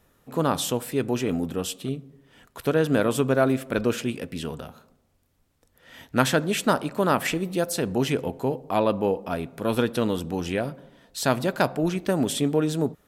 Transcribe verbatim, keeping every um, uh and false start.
koná Sofie Božej múdrosti, ktoré sme rozoberali v predošlých epizódach. Naša dnešná ikona vševidiace Božie oko alebo aj prozreteľnosť Božia sa vďaka použitému symbolizmu